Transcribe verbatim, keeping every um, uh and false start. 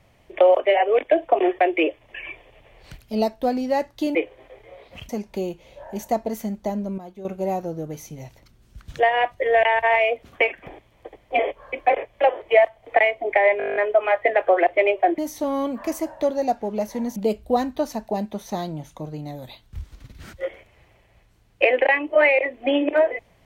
tanto de adultos como infantil. En la actualidad, ¿quién sí. es el que está presentando mayor grado de obesidad? La, la, este, la obesidad está desencadenando más en la población infantil. ¿Qué son, qué sector de la población es de cuántos a cuántos años, coordinadora? El rango es niños